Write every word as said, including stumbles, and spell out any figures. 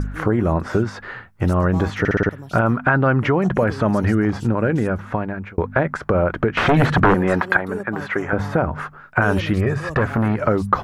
freelancers in our industry. Um, and I'm joined by someone who is not only a financial expert, but she used to be in the entertainment industry herself. And she is Stephanie O'Connor.